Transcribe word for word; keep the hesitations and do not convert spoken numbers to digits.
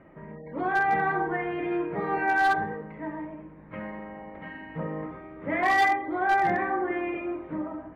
what I'm waiting for all the time. That's what I'm waiting for.